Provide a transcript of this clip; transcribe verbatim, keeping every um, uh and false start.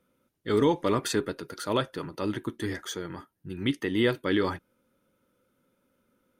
Euroopa lapsi õpetatakse alati oma taldrikut tühjaks sööma ning mitte liialt palju ahnima.